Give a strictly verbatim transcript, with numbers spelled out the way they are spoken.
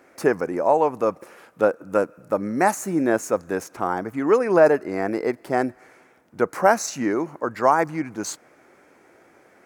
negativity, all of the, the, the, the messiness of this time, if you really let it in, it can depress you or drive you to despair.